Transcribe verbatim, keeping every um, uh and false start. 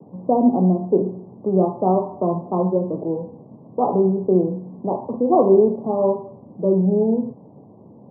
send a message to yourself from five years ago, what will you say? Like, okay, what will you tell the you